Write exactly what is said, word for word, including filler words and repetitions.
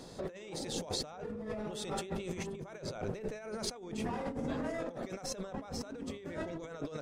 tem se esforçado no sentido de investir em várias áreas, dentre elas a saúde. Porque na semana passada eu tive com o governador